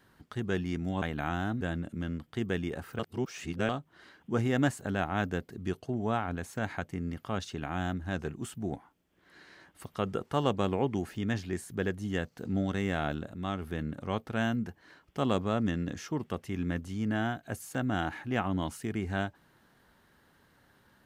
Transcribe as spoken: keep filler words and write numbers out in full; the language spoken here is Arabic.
قبل موضع العام من قبل أفراد رشدة، وهي مسألة عادت بقوة على ساحة النقاش العام هذا الأسبوع. فقد طلب العضو في مجلس بلدية مونريال مارفين روتراند طلب من شرطة المدينة السماح لعناصرها